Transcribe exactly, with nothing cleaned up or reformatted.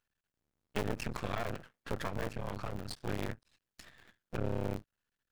也挺可爱的，这长得也挺好看的，所以，嗯，